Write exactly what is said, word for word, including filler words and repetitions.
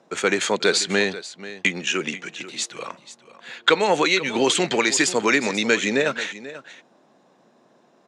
Fallait fantasmer une jolie petite histoire. Comment envoyer du gros son pour laisser s'envoler mon imaginaire